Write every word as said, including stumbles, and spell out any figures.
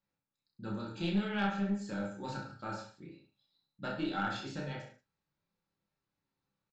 The volcano eruption itself was a catastrophe, but the ash is an